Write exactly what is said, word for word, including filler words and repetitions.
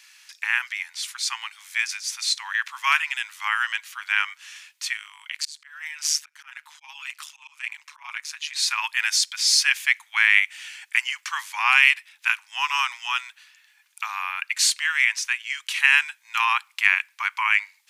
ambience for someone who visits the store. You're providing an environment for them to experience the kind of quality clothing and products that you sell in a specific way, and you provide that one-on-one uh, experience that you cannot get by buying